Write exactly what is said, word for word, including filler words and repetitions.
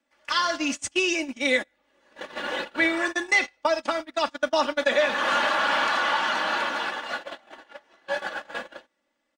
Aldi skiing gear. We were in the nip by the time we got to the bottom of the hill.